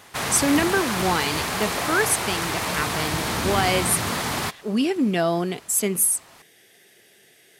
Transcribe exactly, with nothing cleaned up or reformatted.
So number one, the first thing that happened was we have known since